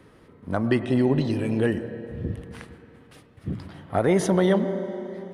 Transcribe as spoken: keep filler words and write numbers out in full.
நம்பிக்கையோடு இருங்கள். அதே சமயம்